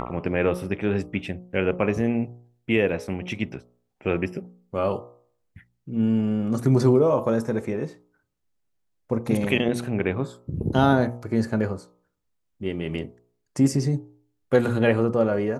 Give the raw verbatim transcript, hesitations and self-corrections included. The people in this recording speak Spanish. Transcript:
como temerosos de que los espichen. De verdad parecen piedras, son muy chiquitos. ¿Los has visto? Wow. Mm, no estoy muy seguro a cuáles te refieres, Los porque... pequeños cangrejos. Ah, pequeños cangrejos. Bien, bien, bien. Sí, sí, sí. Pero los cangrejos de toda la vida.